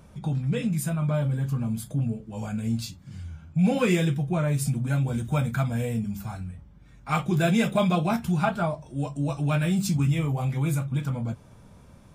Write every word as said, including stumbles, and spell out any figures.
iko mengi sana ambayo yameletwa na msukumo wa wananchi. Moi alipokuwa rais, ndugu yangu, alikuwa ni kama yeye ni mfalme. Hakudhania kwamba watu hata wa, wa, wananchi wenyewe wangeweza kuleta mabadiliko.